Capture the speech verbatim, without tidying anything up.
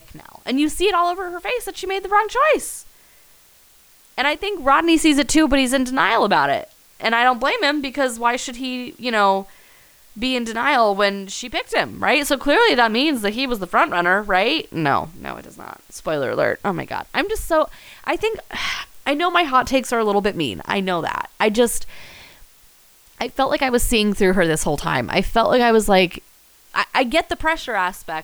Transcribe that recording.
now. And you see it all over her face that she made the wrong choice. And I think Rodney sees it too, but he's in denial about it. And I don't blame him, because why should he, you know, be in denial when she picked him, right? So clearly that means that he was the front runner, right? No, no, it does not. Spoiler alert. Oh my God. I'm just so, I think, I know my hot takes are a little bit mean. I know that. I just, I felt like I was seeing through her this whole time. I felt like I was like, I, I get the pressure aspect